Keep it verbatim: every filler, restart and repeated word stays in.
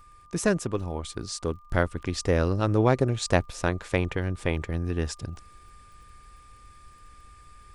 The sensible horses stood perfectly still, and the waggoner's step sank fainter and fainter in the distance.